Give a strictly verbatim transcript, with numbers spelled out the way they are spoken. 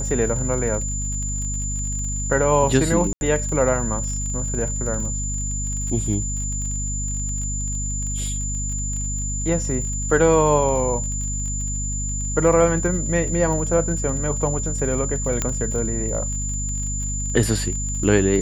brasileños en realidad. Pero Yo sí, sí me gustaría explorar más. Me gustaría explorar más. Uh-huh. Y así. Pero... Pero realmente me, me llamó mucho la atención. Me gustó mucho en serio lo que fue el concierto de Lady Gaga. Eso sí, lo de Lady